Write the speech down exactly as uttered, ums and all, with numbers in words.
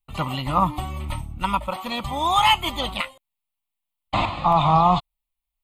நம்ம பிரச்சனையை பூரா தீர்த்து வைக்கலாம். ஆஹா,